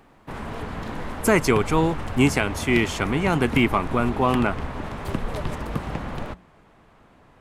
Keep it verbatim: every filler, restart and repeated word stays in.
在九州，您想去什么样的地方观光呢？